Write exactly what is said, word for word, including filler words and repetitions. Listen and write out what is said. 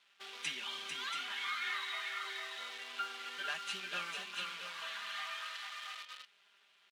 Dio, Dio, Dio. Latin girl.